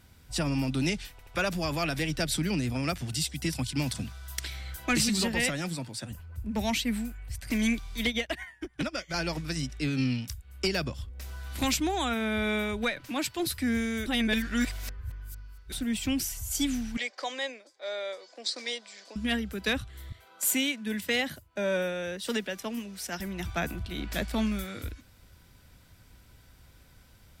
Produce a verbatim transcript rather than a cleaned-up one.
À un moment donné, pas là pour avoir la vérité absolue, on est vraiment là pour discuter tranquillement entre nous. Moi, et je si vous, vous en pensez rien, vous en pensez rien. Branchez-vous, streaming illégal. Non, bah, bah alors vas-y, euh, élabore. Franchement, euh, ouais, moi je pense que le solution, si vous voulez quand même euh, consommer du contenu Harry Potter, c'est de le faire euh, sur des plateformes où ça rémunère pas, donc les plateformes. Euh,